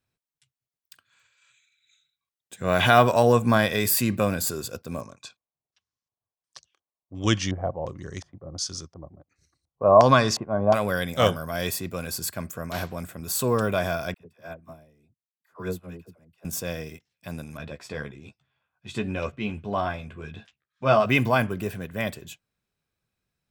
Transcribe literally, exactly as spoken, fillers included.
Do I have all of my A C bonuses at the moment? Would you have all of your A C bonuses at the moment? Well, all my A C, I mean, I don't wear any oh. armor. My A C bonuses come from, I have one from the sword. I have, I get to add my charisma because I'm in Kensei, and then my dexterity. I just didn't know if being blind would, well, being blind would give him advantage.